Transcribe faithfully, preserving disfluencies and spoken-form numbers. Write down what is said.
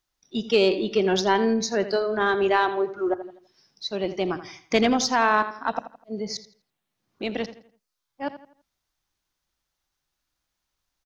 y que, y que nos dan sobre todo una mirada muy plural sobre el tema. Tenemos a, a Pablo Méndez, bien presentado.